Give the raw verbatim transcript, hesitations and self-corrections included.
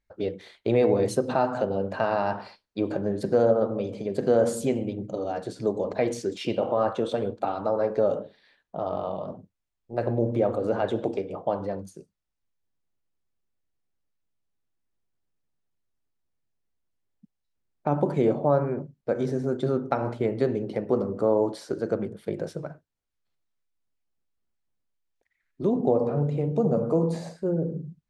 边，因为我也是怕可能他有可能这个每天有这个限名额啊，就是如果太迟去的话，就算有达到那个呃那个目标，可是他就不给你换这样子。他不可以换的意思是就是当天就明天不能够吃这个免费的是吧？如果当天不能够吃，